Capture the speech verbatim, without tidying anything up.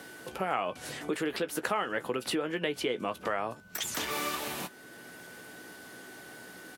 per hour, which would eclipse the current record of two hundred eighty-eight miles per hour.